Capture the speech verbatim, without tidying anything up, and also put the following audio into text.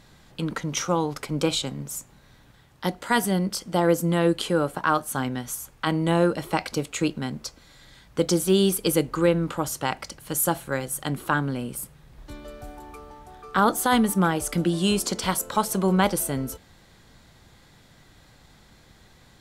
in controlled conditions. At present, there is no cure for Alzheimer's and no effective treatment. The disease is a grim prospect for sufferers and families. Alzheimer's mice can be used to test possible medicines